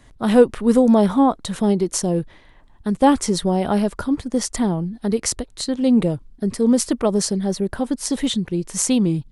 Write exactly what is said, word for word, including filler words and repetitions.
I hope with all my heart to find it so, and that is why I have come to this town and expect to linger until Mister Brotherson has recovered sufficiently to see me.